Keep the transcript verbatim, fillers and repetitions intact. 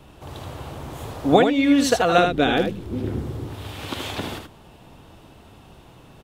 When you use a lap bag,